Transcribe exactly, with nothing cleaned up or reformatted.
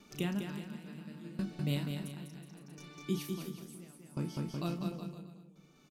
Gerne. Gerne. Mehr. Ich freue mich. Euch.